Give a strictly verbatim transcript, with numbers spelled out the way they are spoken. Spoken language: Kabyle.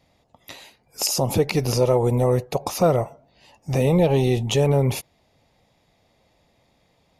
Ṣṣenf-agi n tezrawin ur iṭṭuqqet ara, d ayen i ɣ-yeǧǧan ad neffer.